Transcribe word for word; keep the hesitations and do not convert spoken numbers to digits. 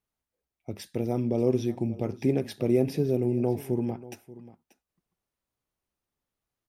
Expressant valors i compartint experiències en un nou format.